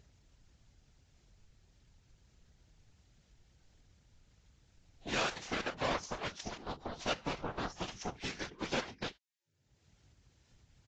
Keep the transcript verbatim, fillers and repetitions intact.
Yani şöyle bazı açısından konser performansları çok iyidir. Özellikle